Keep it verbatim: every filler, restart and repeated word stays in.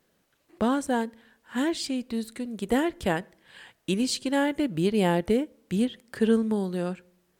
Bazen her şey düzgün giderken ilişkilerde bir yerde bir kırılma oluyor.